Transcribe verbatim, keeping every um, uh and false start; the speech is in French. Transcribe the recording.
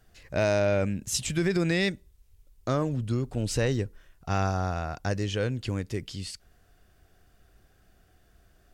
Euh, si tu devais donner un ou deux conseils à, à des jeunes qui ont été... Qui,